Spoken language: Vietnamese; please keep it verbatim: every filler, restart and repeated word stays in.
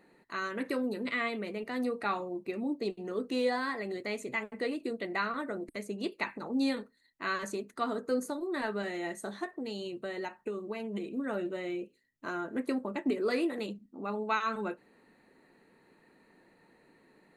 À, nói chung những ai mà đang có nhu cầu kiểu muốn tìm nửa kia á, là người ta sẽ đăng ký cái chương trình đó rồi người ta sẽ ghép cặp ngẫu nhiên, à, sẽ coi thử tương xứng nè, về sở thích nè, về lập trường quan điểm, rồi về à, nói chung khoảng cách địa lý nữa nè, vân vân. Và